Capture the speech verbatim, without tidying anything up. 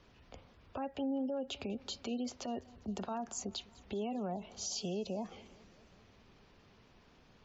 Папины дочки, четыреста двадцать первая серия.